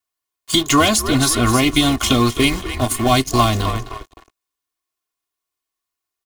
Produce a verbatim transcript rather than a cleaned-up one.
He dressed in his Arabian clothing of white linen.